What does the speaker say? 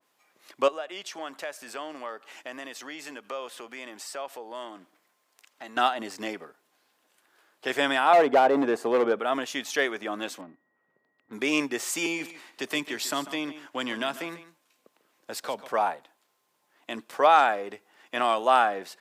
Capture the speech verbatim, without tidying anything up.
But let each one test his own work, and then his reason to boast will be in himself alone and not in his neighbor. Okay, family, I already got into this a little bit, but I'm going to shoot straight with you on this one. Being deceived to think you're something when you're nothing, that's called pride. And pride in our lives